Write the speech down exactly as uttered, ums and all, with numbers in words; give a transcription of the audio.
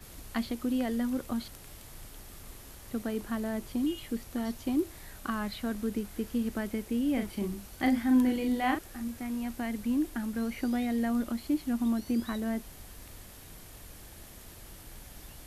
আশা করি আল্লাহর সবাই ভালো আছেন, সুস্থ আছেন আর সর্বদিক থেকে হেফাজতেই আছেন। আলহামদুলিল্লাহ, আমি তানিয়া পারভিন, আমরাও সবাই আল্লাহর অশেষ রহমতে ভালো আছি।